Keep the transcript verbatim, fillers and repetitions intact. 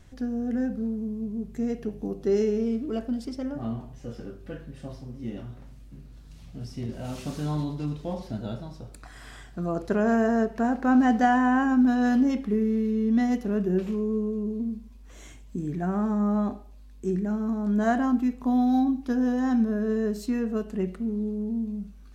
Le bouquet au côté. Vous la connaissez celle-là? Ah, ça, ça doit pas être une chanson d'hier. Alors, chanter dans deux ou trois, c'est intéressant ça. Votre papa, madame, n'est plus maître de vous. Il en, il en a rendu compte à monsieur votre époux.